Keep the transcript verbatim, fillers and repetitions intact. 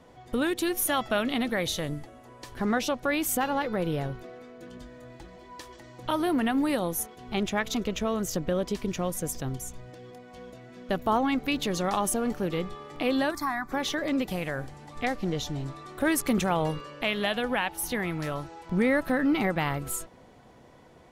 Bluetooth cell phone integration, commercial-free satellite radio, aluminum wheels, and traction control and stability control systems. The following features are also included: a low tire pressure indicator, air conditioning, cruise control, a leather-wrapped steering wheel, rear curtain airbags,